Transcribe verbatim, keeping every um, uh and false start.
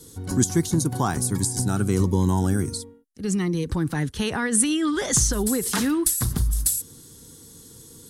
Restrictions apply. Services not available in all areas. It is ninety-eight point five K R Z. Lissa with you.